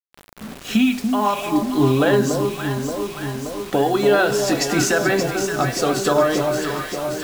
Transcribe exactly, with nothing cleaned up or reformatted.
Heat of Lesboia sixty-seven. I'm so sorry.